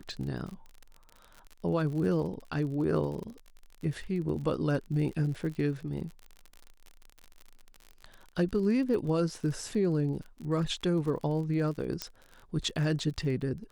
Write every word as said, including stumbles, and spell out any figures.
act now. Oh, I will, I will, if he will but let me and forgive me. I believe it was this feeling rushed over all the others which agitated